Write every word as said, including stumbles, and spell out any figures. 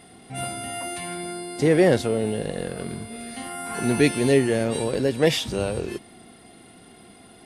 Det är så en nu bygger vi ner och eller mest